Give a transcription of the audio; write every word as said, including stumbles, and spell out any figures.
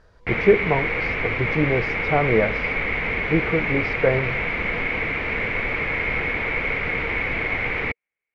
The chipmunks of the genus Tamias frequently spend